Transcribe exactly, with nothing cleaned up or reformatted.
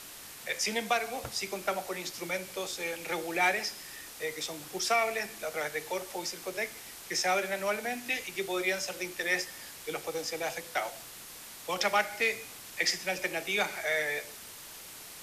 Sin embargo, sí contamos con instrumentos eh, regulares eh, que son concursables a través de Corfo y Cercotec, que se abren anualmente y que podrían ser de interés de los potenciales afectados. Por otra parte, existen alternativas eh,